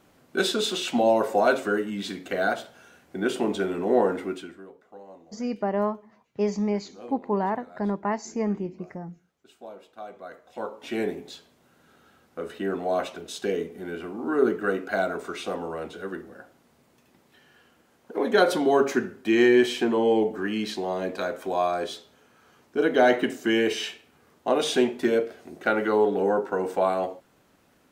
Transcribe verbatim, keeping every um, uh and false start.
This is a smaller fly. It's very easy to cast. And this one's in an orange, which is real prawn. Sí, però és més popular que no pas científica. This fly was tied by Clark Jennings of here in Washington State and is a really great pattern for summer runs everywhere. And we got some more traditional grease line type flies that a guy could fish on a sink tip and kind of go a lower profile.